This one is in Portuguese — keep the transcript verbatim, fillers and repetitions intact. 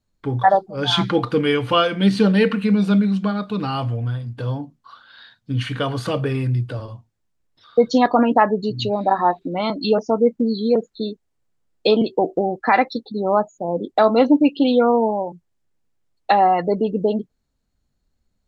Pouco. Assisti Maratonava. pouco também. Eu, fa- eu mencionei porque meus amigos maratonavam, né? Então a gente ficava sabendo e tal. Você tinha comentado de Two and a Half Men, e eu sou desses dias que ele, o, o cara que criou a série é o mesmo que criou é, The Big Bang.